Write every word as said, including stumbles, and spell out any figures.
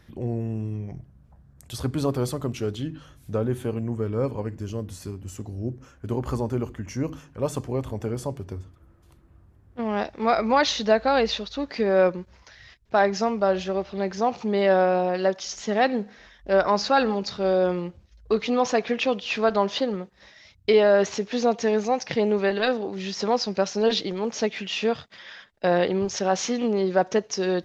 On... Ce serait plus intéressant, comme tu as dit, d'aller faire une nouvelle œuvre avec des gens de ce, de ce groupe et de représenter leur culture. Et là, ça pourrait être intéressant peut-être. Ouais, moi, moi je suis d'accord et surtout que, euh, par exemple, bah, je vais reprendre l'exemple, mais euh, la petite sirène, euh, en soi, elle montre euh, aucunement sa culture, tu vois, dans le film. Et euh, c'est plus intéressant de créer une nouvelle œuvre où justement son personnage, il montre sa culture, euh, il montre ses racines, et il va peut-être euh,